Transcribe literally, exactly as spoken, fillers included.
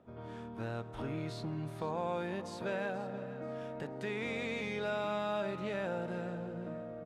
Hvad prisen for et sværd, der deler et hjerte?